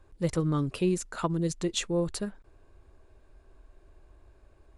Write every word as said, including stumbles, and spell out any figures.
Little monkeys, common as ditch water.